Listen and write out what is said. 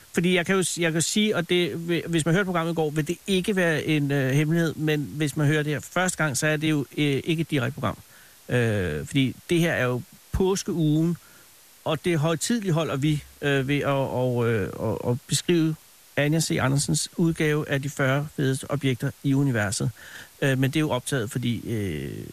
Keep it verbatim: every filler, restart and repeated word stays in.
Fordi jeg kan jo jeg kan sige, og det, hvis man hørte programmet i går, vil det ikke være en øh, hemmelighed, men hvis man hører det her første gang, så er det jo øh, ikke et direkte program. Øh, fordi det her er jo påskeugen, og det højtidligt holder vi øh, ved at og, øh, og, og beskrive Anja C. Andersens udgave af de fyrre fedeste objekter i universet. Øh, men det er jo optaget, fordi øh,